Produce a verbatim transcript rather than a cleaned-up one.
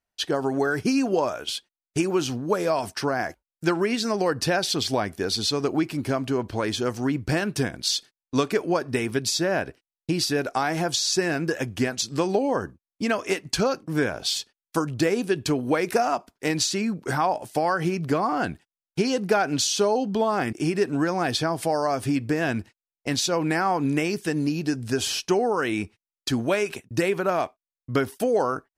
discover where he was. He was way off track. The reason the Lord tests us like this is so that we can come to a place of repentance. Look at what David said. He said, I have sinned against the Lord. You know, it took this for David to wake up and see how far he'd gone. He had gotten so blind, he didn't realize how far off he'd been. And so now Nathan needed this story to wake David up before